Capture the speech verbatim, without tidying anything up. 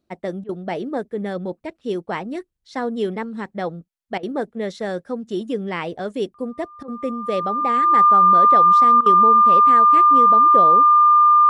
tận dụng bảy M K N một cách hiệu quả nhất. Sau nhiều năm hoạt động, bảy M K N S không chỉ dừng lại ở việc cung cấp thông tin về bóng đá mà còn mở rộng sang nhiều môn thể thao khác như bóng rổ,